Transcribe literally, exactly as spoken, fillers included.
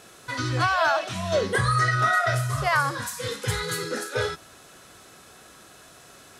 啊，这样。